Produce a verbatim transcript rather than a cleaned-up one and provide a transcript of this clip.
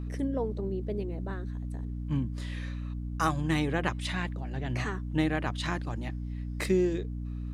ขึ้นลงตรงนี้เป็นยังไงบ้างคะอาจารย์อืมเอาในระดับชาติก่อนแล้วกันเนาะในระดับชาติก่อนเนี่ยคือ